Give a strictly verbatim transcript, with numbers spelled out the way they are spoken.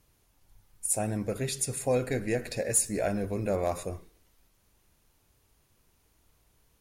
Seinem Bericht zufolge wirkte es wie eine Wunderwaffe.